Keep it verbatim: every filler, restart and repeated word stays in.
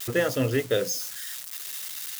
proteínas son ricas.